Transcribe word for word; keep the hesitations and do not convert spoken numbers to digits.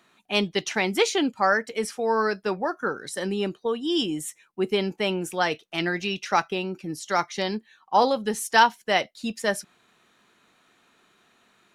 And the transition part is for the workers and the employees within things like energy, trucking, construction, all of the stuff that keeps us